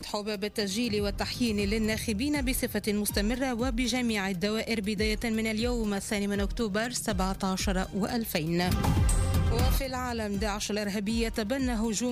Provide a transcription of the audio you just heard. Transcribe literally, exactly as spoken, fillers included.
حباب التسجيل والتحيين للناخبين بصفة مستمرة وبجميع الدوائر بداية من اليوم الثاني من أكتوبر سبعة عشر وألفين. وفي العالم، داعش الإرهابي يتبنى هجوم